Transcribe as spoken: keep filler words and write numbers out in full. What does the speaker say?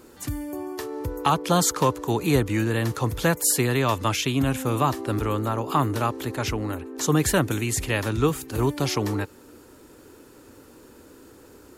Atlas Copco erbjuder en komplett serie av maskiner för vattenbrunnar och andra applikationer som exempelvis kräver luftrotationer.